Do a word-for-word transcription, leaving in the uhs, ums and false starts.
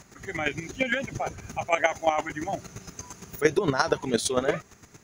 Porque, mas não tinha jeito de apagar com a água de mão. Foi do nada, começou, né?